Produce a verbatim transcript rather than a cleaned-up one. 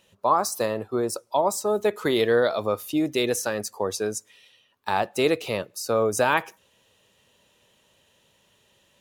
Boston, who is also the creator of a few data science courses at DataCamp. So Zach,